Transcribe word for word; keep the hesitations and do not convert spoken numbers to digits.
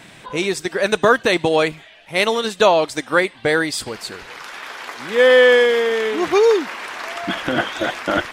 He is the and the birthday boy handling his dogs, the great Barry Switzer. Yay! Woohoo!